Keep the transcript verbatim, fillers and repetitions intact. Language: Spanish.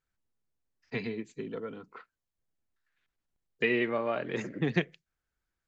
Sí, lo conozco. Sí, más vale.